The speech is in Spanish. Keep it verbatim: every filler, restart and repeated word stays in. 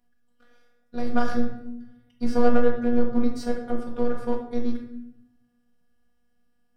La imagen hizo ganar el premio Pulitzer al fotógrafo Eddie